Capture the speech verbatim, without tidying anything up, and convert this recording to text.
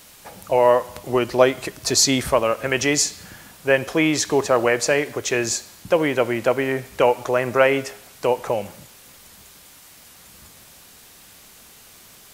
or would like to see further images, then please go to our website, which is w w w dot glenbride dot com.